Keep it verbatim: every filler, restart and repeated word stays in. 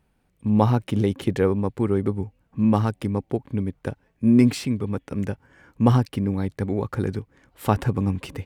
ꯃꯍꯥꯛꯀꯤ ꯂꯩꯈꯤꯗ꯭ꯔꯕ ꯃꯄꯨꯔꯣꯏꯕꯕꯨ ꯃꯍꯥꯛꯀꯤ ꯃꯄꯣꯛ ꯅꯨꯃꯤꯠꯇ ꯅꯤꯡꯁꯤꯡꯕ ꯃꯇꯝꯗ ꯃꯍꯥꯛꯀꯤ ꯅꯨꯡꯉꯥꯏꯇꯕ ꯋꯥꯈꯜ ꯑꯗꯨ ꯐꯥꯊꯕ ꯉꯝꯈꯤꯗꯦ ꯫